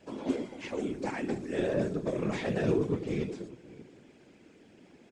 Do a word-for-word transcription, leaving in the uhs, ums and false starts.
الحول تاع البلاد برحنا وبكيت